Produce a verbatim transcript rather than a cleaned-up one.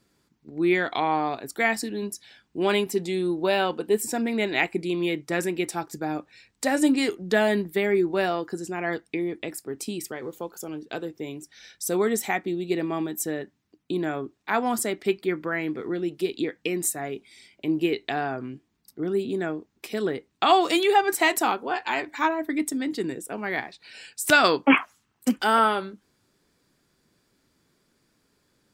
we're all, as grad students, wanting to do well, but this is something that in academia doesn't get talked about, doesn't get done very well because it's not our area of expertise, right? We're focused on other things. So we're just happy we get a moment to, you know, I won't say pick your brain, but really get your insight and get, um, really, you know, kill it. Oh, and you have a TED Talk. What? I, how did I forget to mention this? Oh my gosh. So, um,